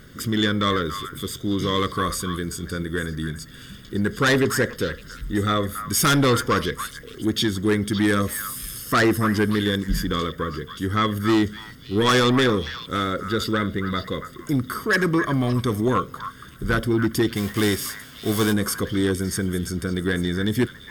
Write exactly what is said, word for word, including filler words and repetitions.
six million dollars for schools all across Saint Vincent and the Grenadines. In the private sector, you have the Sandals project, which is going to be a five hundred million E C dollar project. You have the Royal Mill uh, just ramping back up. Incredible amount of work that will be taking place over the next couple of years in Saint Vincent and the Grenadines. And if you